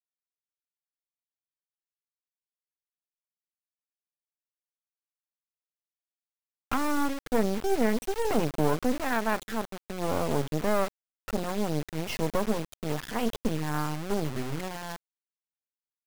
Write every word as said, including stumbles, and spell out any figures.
啊，本地人其实美国跟加拿大差不多，我觉得可能我们平时都会去 hiking 啊、露营啊，